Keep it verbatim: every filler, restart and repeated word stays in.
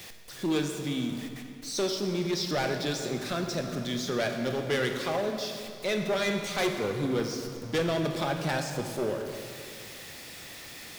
who is the social media strategist and content producer at Middlebury College, and Brian Piper, who has been on the podcast before.